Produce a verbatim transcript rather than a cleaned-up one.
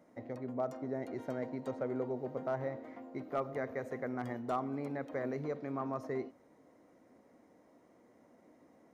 क्योंकि बात की जाए इस समय की तो सभी लोगों को पता है कि कब क्या कैसे करना है। दामिनी ने पहले ही अपने मामा से